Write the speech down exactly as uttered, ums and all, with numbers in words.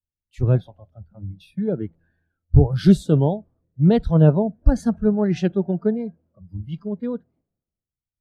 Turel sont en train de travailler dessus avec, pour justement mettre en avant pas simplement les châteaux qu'on connaît, comme le Vicomte et autres,